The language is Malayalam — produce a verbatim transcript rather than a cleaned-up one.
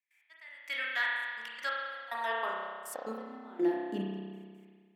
തരത്തിലുള്ള സംഗീതോപകരണങ്ങൾ കൊണ്ട് സമ്പന്നമാണ് ഇന്ത്യ.